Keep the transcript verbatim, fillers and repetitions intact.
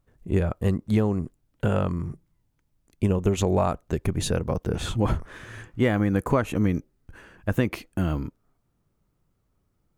Yeah, and Yon, um, you know, there's a lot that could be said about this. Well, yeah, I mean, the question, I mean, I think um,